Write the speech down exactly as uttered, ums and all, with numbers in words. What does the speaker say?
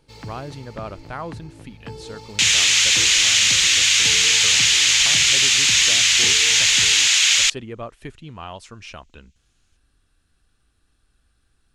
rising about a thousand feet and circling about several times successfully. Tom headed his staff for Chester, a city about fifty miles from Shopton.